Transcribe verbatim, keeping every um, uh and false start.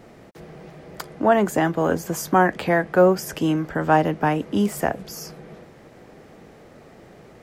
One example is the SmartCare Go scheme provided by E S E B S.